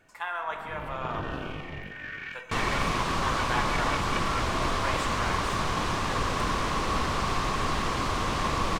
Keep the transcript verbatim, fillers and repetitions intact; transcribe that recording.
It's kind of like you have uh, the background racetracks.